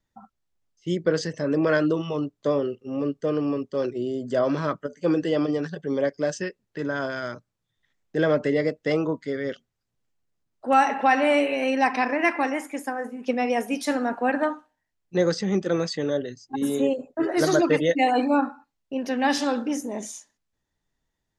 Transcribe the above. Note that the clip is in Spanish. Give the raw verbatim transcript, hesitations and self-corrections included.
Sí, pero se están demorando un montón, un montón, un montón. Y ya vamos a, prácticamente ya mañana es la primera clase de la, de la materia que tengo que ver. ¿Cuál, cuál es la carrera? ¿Cuál es que estabas, que me habías dicho? No me acuerdo. Negocios internacionales. Y Sí, la eso es lo que he materia, estudiado yo, International Business.